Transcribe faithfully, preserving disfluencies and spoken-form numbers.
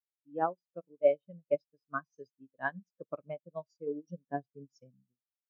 Hi ha els que rodegen aquestes masses d'hidrants que permeten el seu ús en cas d'incendi.